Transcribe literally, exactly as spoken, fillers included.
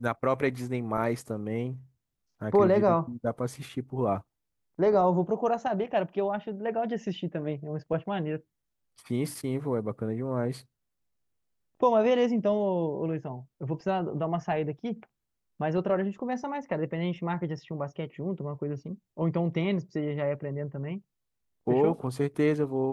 Da própria Disney Mais também. Pô, Acredito legal. que dá pra assistir por lá. Legal, eu vou procurar saber, cara, porque eu acho legal de assistir também. É um esporte maneiro. Sim, sim, pô, é bacana demais. Pô, mas beleza então, ô, ô Luizão. Eu vou precisar dar uma saída aqui, mas outra hora a gente conversa mais, cara. Dependendo, a gente marca de assistir um basquete junto, uma coisa assim. Ou então um tênis, pra você já ir aprendendo também. Pô, Fechou? com certeza eu vou,